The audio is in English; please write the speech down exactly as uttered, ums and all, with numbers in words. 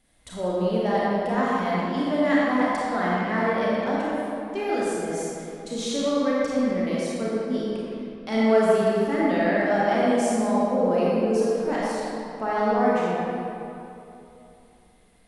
told me that Gahan, even at that time, added an utter fearlessness to chivalric tenderness for the weak, and was the defender of any small boy who was oppressed by a larger.